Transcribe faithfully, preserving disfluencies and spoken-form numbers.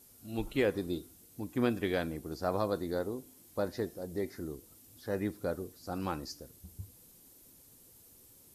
ముఖ్య అతిథి ముఖ్యమంత్రి గారిని ఇప్పుడు సభాపతి గారు, పరిషత్ అధ్యక్షులు షరీఫ్ గారు సన్మానిస్తారు.